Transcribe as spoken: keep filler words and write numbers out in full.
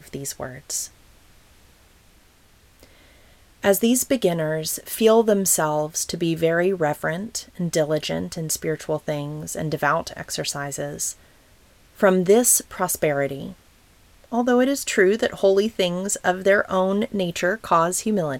of these words. As these beginners feel themselves to be very reverent and diligent in spiritual things and devout exercises, from this prosperity, although it is true that holy things of their own nature cause humility,